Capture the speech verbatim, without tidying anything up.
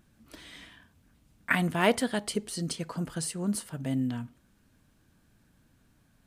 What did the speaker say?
Ein weiterer Tipp sind hier Kompressionsverbände.